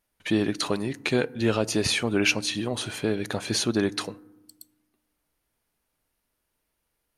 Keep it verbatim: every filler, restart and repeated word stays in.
Puis électronique, l'irradiation de l'échantillon se fait avec un faisceau d'électrons.